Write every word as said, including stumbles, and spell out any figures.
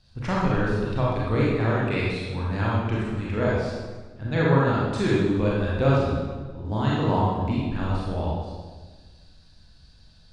The trumpeters atop the great outer gates were now differently dressed, and there were not two, but a dozen, lined along the deep palace walls.